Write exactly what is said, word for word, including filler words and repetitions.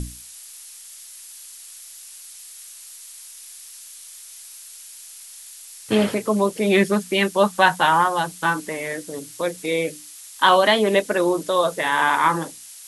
Y es que como que en esos tiempos pasaba bastante eso, porque ahora yo le pregunto, o sea, a,